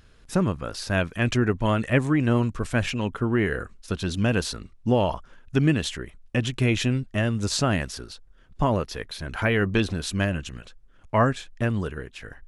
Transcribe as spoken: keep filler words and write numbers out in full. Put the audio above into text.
Some of us have entered upon every known professional career, such as medicine, law, the ministry, education and the sciences, politics and higher business management, art and literature.